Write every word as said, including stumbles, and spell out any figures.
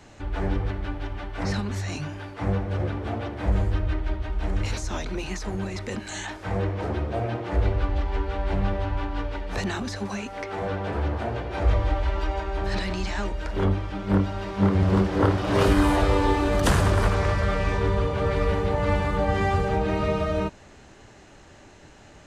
Something inside me has always been there. But now it's awake. And I need help.